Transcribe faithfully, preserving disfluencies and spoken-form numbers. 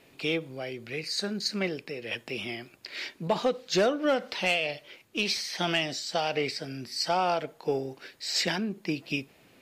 के वाइब्रेशंस मिलते रहते हैं। बहुत जरूरत है इस समय सारे संसार को शांति की